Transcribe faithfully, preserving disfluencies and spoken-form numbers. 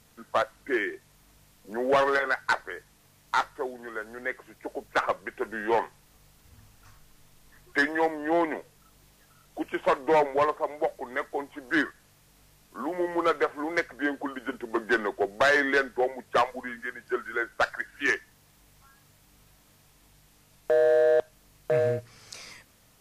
parce que ñu war leen a atte attewuñu leen ñu nekk si cukub caxab bi te du yoon te ñoom ñooñu ku ci sa doom wala sa mbokk nekkoon ci biir lu mu mun a def lu nekk di ngeen ko lijjanti ba génne ko bàyyi leen doomu jàmbur yi ngeen di jël di leen sacrifier.